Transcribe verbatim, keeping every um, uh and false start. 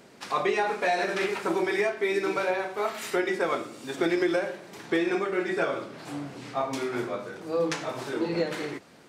अभी यहाँ पे पहले देखिए सबको मिल गया, पेज नंबर है आपका सत्ताईस, जिसको नहीं मिल रहा है पेज नंबर सत्ताईस आपको मेरे पास है, आपको